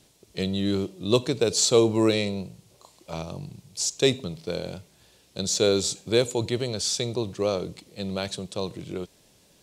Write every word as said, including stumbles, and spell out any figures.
And you look at that sobering um, statement there and says, therefore giving a single drug in maximum tolerated dose